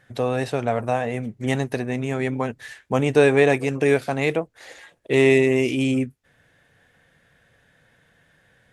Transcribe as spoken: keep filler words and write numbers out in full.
Todo eso, la verdad, es bien entretenido, bien buen- bonito de ver aquí en Río de Janeiro. Eh, y